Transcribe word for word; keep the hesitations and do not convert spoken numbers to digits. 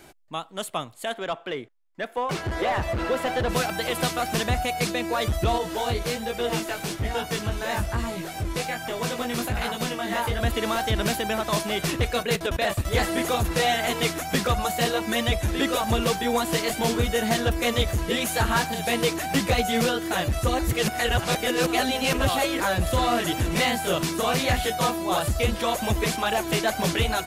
Maar Nuspan, zet weer op play. Therefore, yeah, we zetten de boy op de eerste plaats met de back. Kijk, ik ben quite low boy in de building. Dat is niet in mijn lijf. Ik heb de wonder money, maar zeg en de money man. De mensen die de maat en de mensen ben of niet. Ik blijf de best, yes, big up fair en ik big up mezelf man ik. Big up mijn lobby, want ze is mijn weder helft ken ik. Deze haters ben ik, die guy die wilt gaan. Zoals ik het erop pak en ook alleen in mijn shade aan. Sorry, mensen, sorry als je tof was. Geen job, mijn face, maar rap zei dat mijn brain aan